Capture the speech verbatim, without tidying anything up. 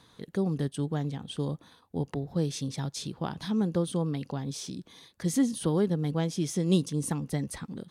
跟我们的主管讲说我不会行销企划，他们都说没关系。可是所谓的没关系是你已经上战场了，